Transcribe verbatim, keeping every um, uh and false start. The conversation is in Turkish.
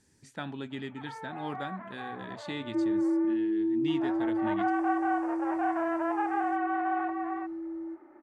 İstanbul'a gelebilirsen oradan e, şeye geçeriz. E, Niğde tarafına geçeriz.